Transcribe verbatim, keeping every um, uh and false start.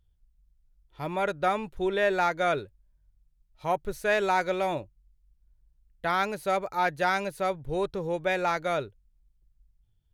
हमर दम फूलय लागल, हफसय लागलहुँ, टाँगसभ आ जाँघसभ भोथ होबय लागल।